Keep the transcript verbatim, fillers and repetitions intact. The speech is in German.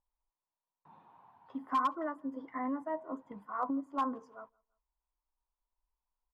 Die Farben lassen sich einerseits aus den Farben des Landes ableiten.